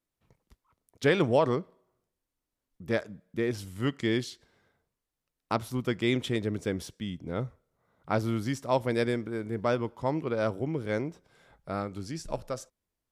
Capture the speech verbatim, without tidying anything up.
Jalen Waddle, der, der ist wirklich absoluter Gamechanger mit seinem Speed, ne? Also du siehst auch, wenn er den, den Ball bekommt oder er rumrennt, äh, du siehst auch, dass